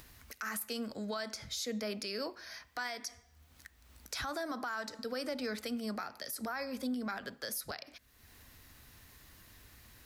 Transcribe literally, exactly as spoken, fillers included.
asking what should they do, but tell them about the way that you're thinking about this. Why are you thinking about it this way?